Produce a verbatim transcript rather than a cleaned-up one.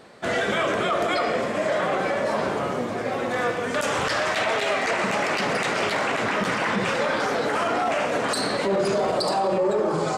First off,